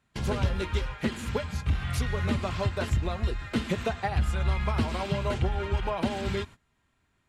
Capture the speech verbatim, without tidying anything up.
Trying to get hit switched to another hoe that's lonely. Hit the ass and I'm out. I wanna roll with my homie.